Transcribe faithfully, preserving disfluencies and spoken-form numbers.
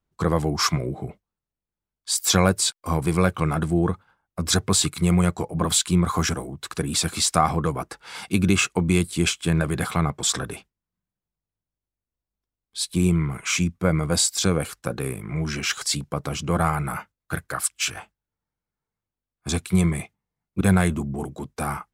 krvavou šmouhu. Střelec ho vyvlékl na dvůr a dřepl si k němu jako obrovský mrchožrout, který se chystá hodovat, i když oběť ještě nevydechla naposledy. S tím šípem ve střevech tady můžeš chcípat až do rána, krkavče. Řekni mi, kde najdu Burguta